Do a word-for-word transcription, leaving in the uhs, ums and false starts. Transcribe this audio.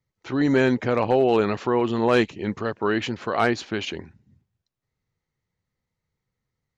Three men cut a hole in a frozen lake in preparation for ice fishing.